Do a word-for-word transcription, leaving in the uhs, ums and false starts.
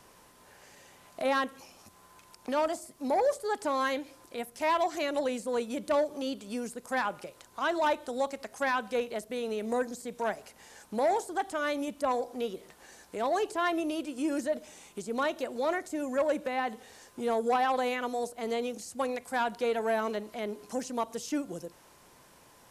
And notice most of the time, if cattle handle easily, you don't need to use the crowd gate. I like to look at the crowd gate as being the emergency brake. Most of the time, you don't need it. The only time you need to use it is you might get one or two really bad, you know, wild animals, and then you swing the crowd gate around and, and push them up the chute with it.